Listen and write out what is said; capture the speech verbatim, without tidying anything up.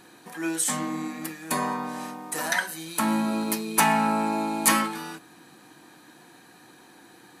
sur ta vie.